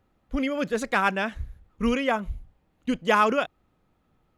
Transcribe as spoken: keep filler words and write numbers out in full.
พรุ่งนี้มันเป็นเทศกาลนะรู้หรือยังหยุดยาวด้วย